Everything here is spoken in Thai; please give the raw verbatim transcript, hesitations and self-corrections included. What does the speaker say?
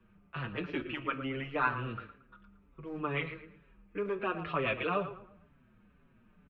อ่านหนังสือพิมพ์วันนี้หรือยังรู้ไหมเรื่องดังกลายเป็นข่าวใหญ่ไปแล้ว